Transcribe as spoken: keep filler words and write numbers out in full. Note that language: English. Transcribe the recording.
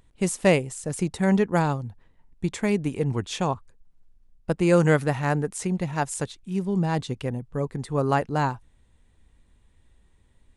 His face, as he turned it round, betrayed the inward shock. But the owner of the hand that seemed to have such evil magic in it broke into a light laugh.